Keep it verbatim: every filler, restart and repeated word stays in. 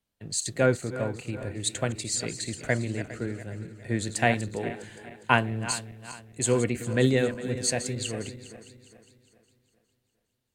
To go for a goalkeeper who's twenty-six, who's Premier League proven, who's attainable, and is already familiar with the settings, already